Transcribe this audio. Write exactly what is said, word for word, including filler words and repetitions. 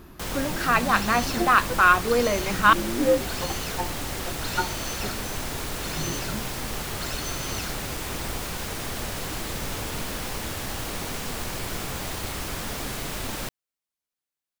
คุณลูกค้าอยากได้ชิ้นดาดฟ้าด้วยเลยไหมคะ